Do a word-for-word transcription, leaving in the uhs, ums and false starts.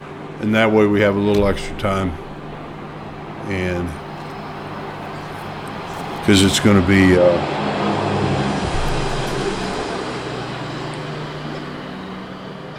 And that way we have a little extra time. And because it's going to be uh,